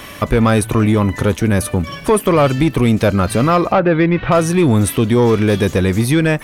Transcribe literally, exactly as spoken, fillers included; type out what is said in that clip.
pe maestrul Ion Crăciunescu. Fostul arbitru internațional a devenit hazliu în studiourile de televiziune,